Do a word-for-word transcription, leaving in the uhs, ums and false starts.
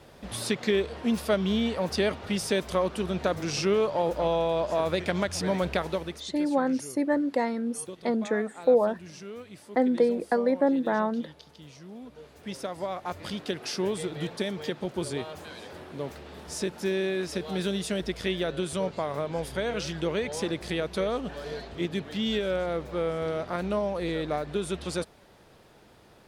C'est qu'une famille entière puisse être autour d'une table de jeu avec un maximum un quart d'heure d'explication. She won seven games and drew four. In the eleventh round, puisse avoir appris quelque chose du thème qui est proposé. Donc, cette, cette maison d'édition a été créée il y a deux ans par mon frère Gilles Doré, qui est le créateur, et depuis euh, euh, un an et là, deux autres